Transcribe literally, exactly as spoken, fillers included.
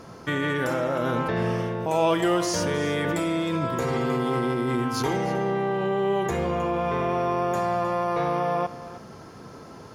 and all your saving needs, oh